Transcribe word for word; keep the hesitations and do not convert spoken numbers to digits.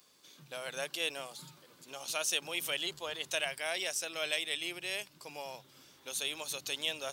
La verdad que nos, nos hace muy feliz poder estar acá y hacerlo al aire libre como lo seguimos sosteniendo